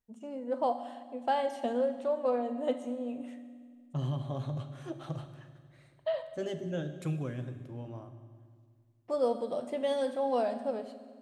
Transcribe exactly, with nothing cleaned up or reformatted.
你进去之后，你发现全都是中国人在经营。哦，在那边的中国人很多吗？不多不多，这边的中国人特别少。